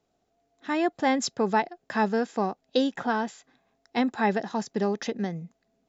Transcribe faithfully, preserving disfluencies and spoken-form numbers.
higher plans provide cover for A class and private hospital treatment